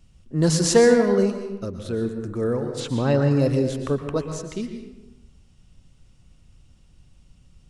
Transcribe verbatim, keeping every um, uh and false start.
"Necessarily," observed the girl, smiling at his perplexity.